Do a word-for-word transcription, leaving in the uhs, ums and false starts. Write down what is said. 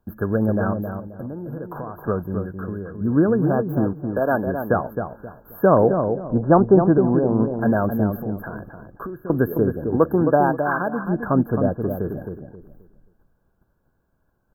to ring announce, and then you hit a crossroads in your career. You really had to bet on yourself. So, you jumped into the ring announcing tea time. Crucial decision. Looking back, how did you come to that decision?